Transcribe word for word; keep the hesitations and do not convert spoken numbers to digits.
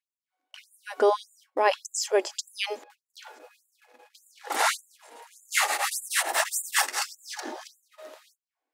Wiggle. Right, it's ready to begin.